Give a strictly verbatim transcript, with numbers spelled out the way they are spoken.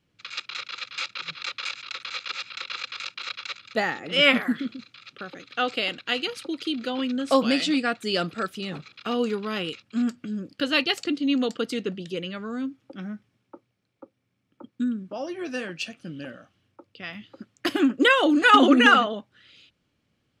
Bag. There. Perfect. Okay, and I guess we'll keep going this oh, way. Oh, make sure you got the um, perfume. Oh, you're right. Because I guess Continuum will put you at the beginning of a room. Uh-huh. Mm. While you're there, check the mirror. Okay. no, no, no.